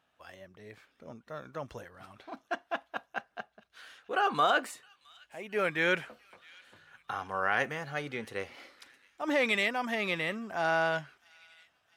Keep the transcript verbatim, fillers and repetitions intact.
I am, Dave. Don't don't, don't play around. What up, Muggs? How you doing, dude? I'm all right, man. How you doing today? I'm hanging in. I'm hanging in. Uh,